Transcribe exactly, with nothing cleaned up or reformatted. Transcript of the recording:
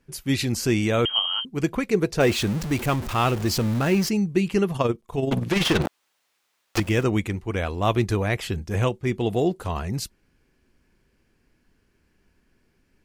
It's Vision C E O with a quick invitation to become part of this amazing beacon of hope called Vision. Together we can put our love into action to help people of all kinds